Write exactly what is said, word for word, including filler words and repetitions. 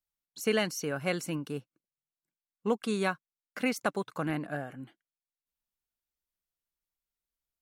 Silensio Helsinki. Lukija Krista Putkonen-Örn.